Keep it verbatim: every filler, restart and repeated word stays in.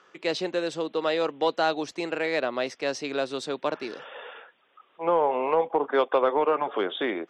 Que a xente de Soutomaior vota a Agustín Reguera máis que as siglas do seu partido? Non, non, porque ata de agora non foi así.